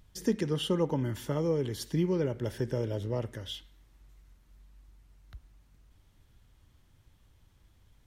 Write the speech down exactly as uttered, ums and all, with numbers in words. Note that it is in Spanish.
Este quedó solo comenzado el estribo de la placeta de las Barcas.